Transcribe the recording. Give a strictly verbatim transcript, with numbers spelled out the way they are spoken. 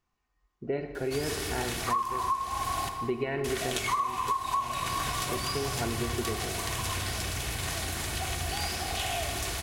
Their careers as writers began with an attempt of etching holiday together.